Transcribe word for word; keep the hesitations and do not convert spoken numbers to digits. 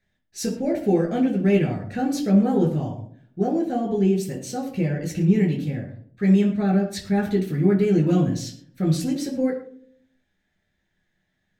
Support for Under the Radar comes from Wellwithal. Wellwithal believes that self-care is community care. Premium products crafted for your daily wellness, from sleep support